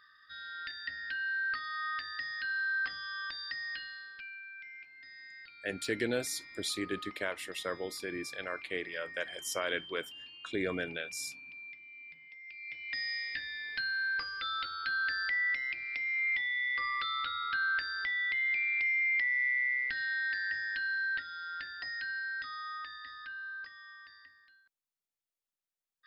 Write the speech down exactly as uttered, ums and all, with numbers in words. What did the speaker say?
Antigonus proceeded to capture several cities in Arcadia that had sided with Cleomenes.